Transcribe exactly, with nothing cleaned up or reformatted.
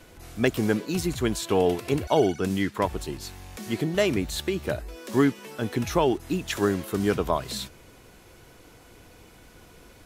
making them easy to install in old and new properties. You can name each speaker, group and control each room from your device.